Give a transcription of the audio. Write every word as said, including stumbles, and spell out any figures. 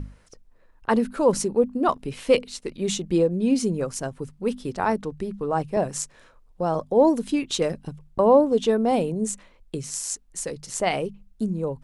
And of course it would not be fit that you should be amusing yourself with wicked idle people like us, while all the future of all the Germains is, so to say, in your